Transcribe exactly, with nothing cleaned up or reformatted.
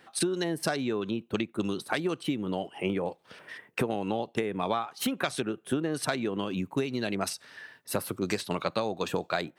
通年採用に取り組む採用チームの変容。今日のテーマは進化する通年採用の行方になります。早速ゲストの方をご紹介。